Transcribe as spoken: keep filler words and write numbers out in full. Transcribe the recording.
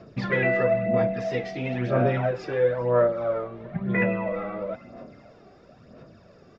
Been from like the sixties or something, I'd say, or um, you know. Uh,